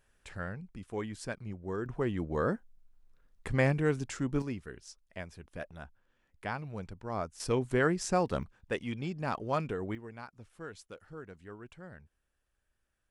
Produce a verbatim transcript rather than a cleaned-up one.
Turn before you sent me word where you were? Commander of the true believers, answered Fetnah, Ganem went abroad so very seldom that you need not wonder we were not the first that heard of your return.